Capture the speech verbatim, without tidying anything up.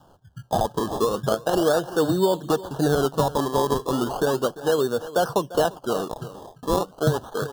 awful good. But anyway, so we won't get to hear the top on the road on the show, but today we have a special guest on.